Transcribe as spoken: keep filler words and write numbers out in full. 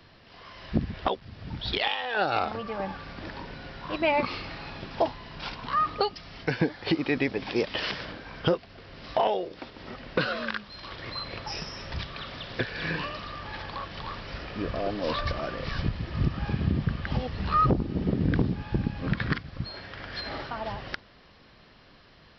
Oh, yeah! What are we doing? Hey, bear. Oh. Oops. He didn't even see it. Oh. You almost got it. Hot out.